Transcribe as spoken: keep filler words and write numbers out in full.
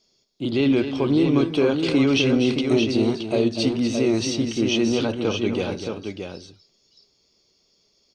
Il est le premier moteur cryogénique indien à utiliser un cycle générateur de gaz.